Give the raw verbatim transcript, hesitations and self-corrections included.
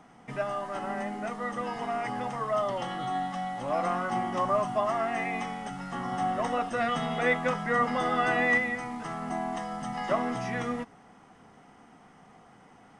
Down and I never know when I come around what I'm gonna find. Don't let them make up your mind. Don't you